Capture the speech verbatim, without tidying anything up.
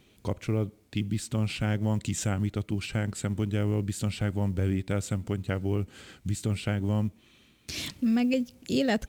kapcsolati biztonság van, kiszámíthatóság szempontjából biztonság van, bevétel szempontjából biztonság van. Meg egy élet